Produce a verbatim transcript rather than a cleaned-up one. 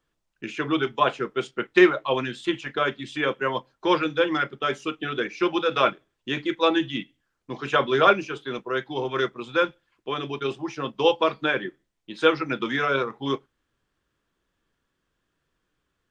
І щоб люди бачили перспективи, а вони всі чекають і всі, а прямо кожен день мене питають сотні людей, що буде далі, які плани дій. Ну, хоча б легальну частину, про яку говорив президент, повинно бути озвучено до партнерів. І це вже недовіра, я рахую,